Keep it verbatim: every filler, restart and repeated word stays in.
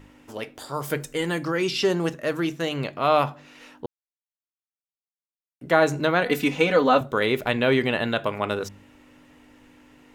like perfect integration with everything. Uh guys, no matter if you hate or love Brave, I know you're gonna end up on one of this.